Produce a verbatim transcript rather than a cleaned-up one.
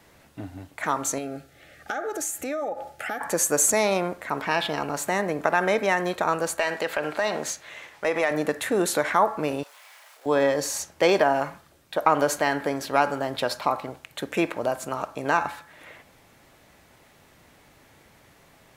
mm-hmm. comes in. I would still practice the same compassion understanding, but I, maybe I need to understand different things. Maybe I need the tools to help me with data to understand things rather than just talking to people. That's not enough.